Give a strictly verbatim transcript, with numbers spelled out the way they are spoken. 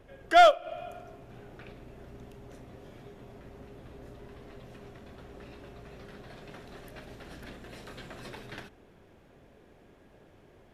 Go!